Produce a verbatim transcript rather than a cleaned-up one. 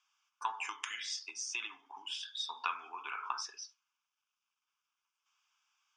Antiochus et Séleucus sont amoureux de la princesse.